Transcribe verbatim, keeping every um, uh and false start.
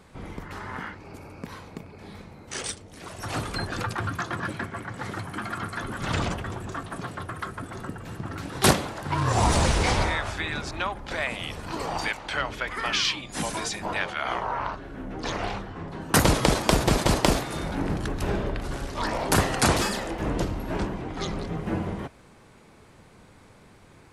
Air feels no pain. The perfect machine for this endeavor.